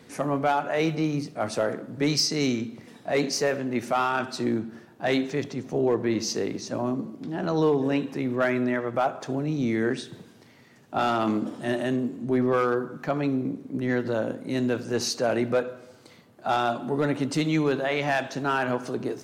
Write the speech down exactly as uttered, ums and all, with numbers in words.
From about A D, or sorry, B C eight seventy-five to eight fifty-four B C. So um, had a little lengthy reign there of about twenty years. Um, and, and we were coming near the end of this study, but uh, we're going to continue with Ahab tonight, hopefully get